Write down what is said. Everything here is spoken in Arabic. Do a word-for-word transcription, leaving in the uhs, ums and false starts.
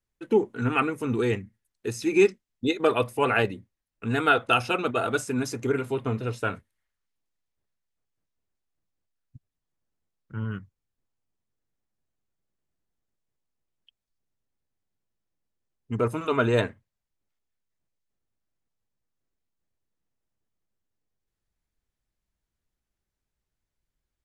ان هم عاملين فندقين. السي جيت يقبل اطفال عادي، انما بتاع شرم بقى بس الناس الكبيره اللي فوق تمنتاشر سنه. امم. يبقى الفندق مليان.